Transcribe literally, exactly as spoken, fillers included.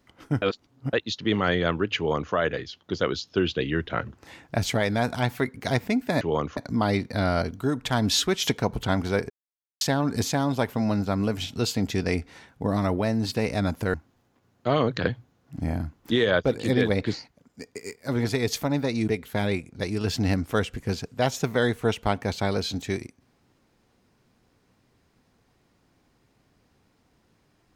That, was, that used to be my um, ritual on Fridays because that was Thursday your time. That's right. And that I for, I think that my uh, group time switched a couple times because it, sound, it sounds like from ones I'm li- listening to, they were on a Wednesday and a Thursday. Oh, okay. Yeah. Yeah. I but anyway, did, I was going to say, it's funny that you, Big Fatty, that you listen to him first because that's the very first podcast I listened to.